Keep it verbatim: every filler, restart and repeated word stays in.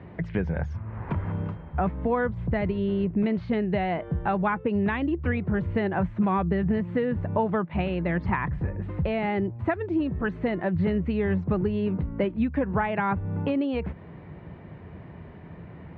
business. A Forbes study mentioned that a whopping ninety-three percent of small businesses overpay their taxes. And seventeen percent of Gen Zers believed that you could write off any expense